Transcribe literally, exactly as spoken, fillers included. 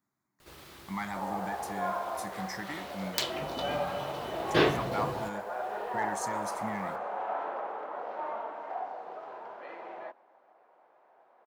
I might have a little bit to, to contribute and uh, to help out the greater sales community.